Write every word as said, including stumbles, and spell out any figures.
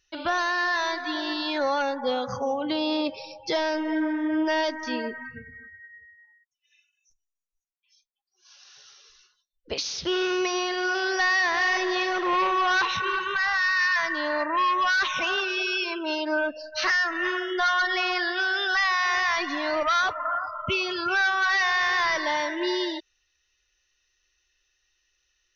عبادي وادخلي جنتي بسم الله الرحمن الرحيم الحمد لله رب العالمين